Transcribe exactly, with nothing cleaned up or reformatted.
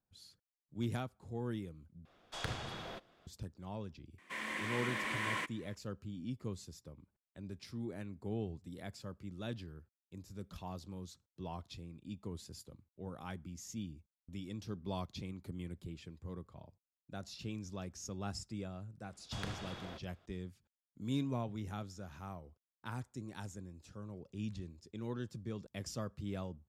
We have Corium technology in order to connect the X R P ecosystem and the true end goal, the X R P ledger, into the Cosmos Blockchain Ecosystem, or I B C, the Inter-Blockchain Communication Protocol. That's chains like Celestia, that's chains like Injective. Meanwhile, we have Zahao acting as an internal agent in order to build X R P L